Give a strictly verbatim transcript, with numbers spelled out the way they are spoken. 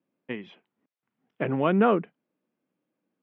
And one note.